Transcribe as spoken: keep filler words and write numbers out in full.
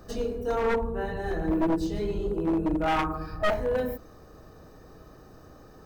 شئت ربنا من شيء بعد أهل